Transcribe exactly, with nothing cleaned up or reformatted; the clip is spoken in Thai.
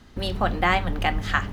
มีผลได้เหมือนกันค่ะ